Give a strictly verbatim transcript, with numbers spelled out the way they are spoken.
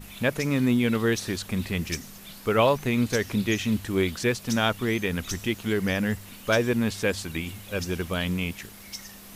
Nothing in the universe is contingent, but all things are conditioned to exist and operate in a particular manner by the necessity of the divine nature.